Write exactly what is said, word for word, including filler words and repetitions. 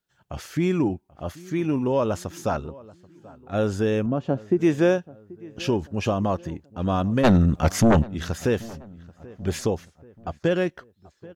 אפילו, אפילו לא על הספסל. אז מה שעשיתי זה, שוב, כמו שאמרתי, המאמן עצמו ייחשף בסוף הפרק,